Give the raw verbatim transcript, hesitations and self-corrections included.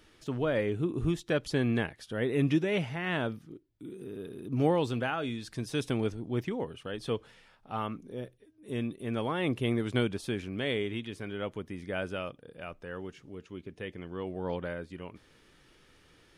away, who who steps in next, right? And do they have uh, morals and values consistent with with yours, right? So, um, in in The Lion King, there was no decision made. He just ended up with these guys out out there, which which we could take in the real world as you don't